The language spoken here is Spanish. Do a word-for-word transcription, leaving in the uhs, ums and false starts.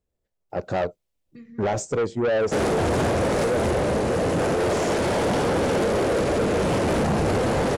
Acá uh-huh. las tres ciudades.